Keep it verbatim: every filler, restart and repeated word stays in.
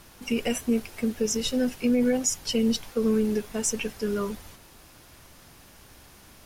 The ethnic composition of immigrants changed following the passage of the law.